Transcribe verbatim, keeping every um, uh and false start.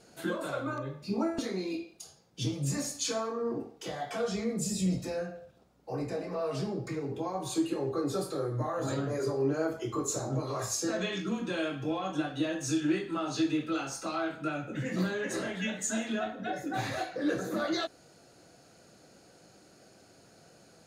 Là, vraiment, puis moi, j'ai dix chums, quand j'ai eu dix-huit ans, on est allé manger au Pilotoir. Ceux qui ont connu ça, c'est un bar, c'est une maison neuve. Écoute, ça brossait. T'avais le goût de boire de la bière diluée, de manger des plasters dans, dans le spaghetti, là. Le spaghetti!